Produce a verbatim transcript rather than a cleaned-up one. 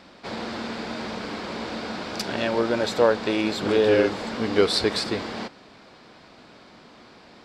And we're going to start these with... We can go sixty.